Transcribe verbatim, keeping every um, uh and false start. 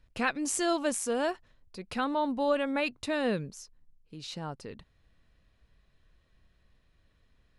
"Captain Silver, sir, to come on board and make terms," he shouted.